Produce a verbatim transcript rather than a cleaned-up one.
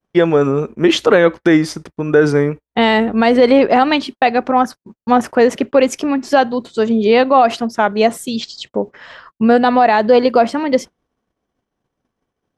ia, mano. Meio estranho ter isso, tipo, no desenho. É, mas ele realmente pega pra umas, umas coisas que por isso que muitos adultos hoje em dia gostam, sabe? E assistem, tipo, o meu namorado, ele gosta muito desse